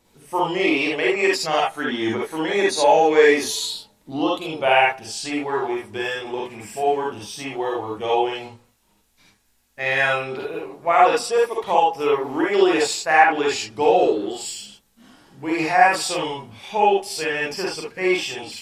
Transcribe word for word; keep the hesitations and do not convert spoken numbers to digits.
for me, maybe it's not for you, but for me it's always looking back to see where we've been, looking forward to see where we're going. And while it's difficult to really establish goals, we have some hopes and anticipations